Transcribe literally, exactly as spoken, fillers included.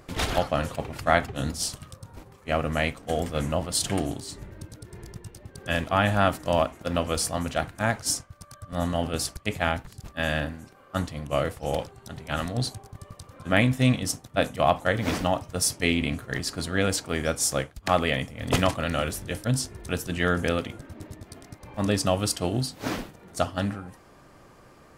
copper and copper fragments to be able to make all the novice tools. And I have got the novice lumberjack axe, the novice pickaxe, and hunting bow for hunting animals. The main thing is that you're upgrading is not the speed increase, because realistically that's like hardly anything and you're not going to notice the difference, but it's the durability. On these novice tools, it's one hundred